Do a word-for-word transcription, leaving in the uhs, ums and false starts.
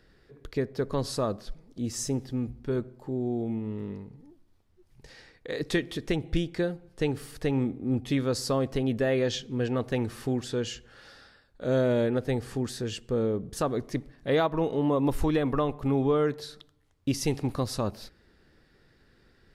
Porque estou cansado e sinto-me pouco... Tenho pica, tenho, tenho motivação e tenho ideias, mas não tenho forças... Uh, não tenho forças para... Sabe, tipo, aí abro uma, uma folha em branco no Word e sinto-me cansado.